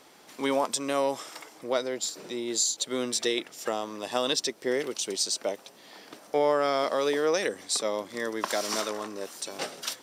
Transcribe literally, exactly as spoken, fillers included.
We want to know whether it's these taboons date from the Hellenistic period, which we suspect, or uh, earlier or later. So here we've got another one that uh,